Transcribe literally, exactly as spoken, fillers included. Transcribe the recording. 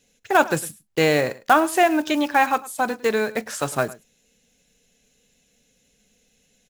ピラティスって男性向けに開発されてるエクササイズ